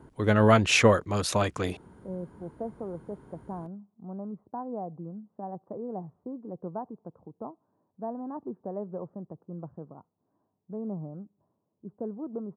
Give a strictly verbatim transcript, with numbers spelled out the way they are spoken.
We're gonna run short, most likely. אה, פרופסור יוסף קטן מונה מספר יעדים שעל הצעיר להשיג לטובת התפתחותו ועל מנת להשתלב באופן תקין בחברה. ביניהם, השתלבות במסגרת